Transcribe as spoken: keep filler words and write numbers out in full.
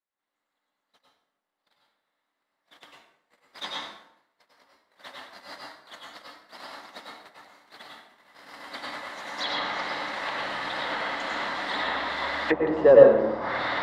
fifty-seven